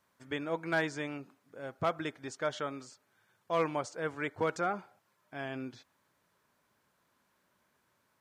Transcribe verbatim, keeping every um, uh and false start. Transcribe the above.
We've been organizing uh, public discussions almost every quarter, and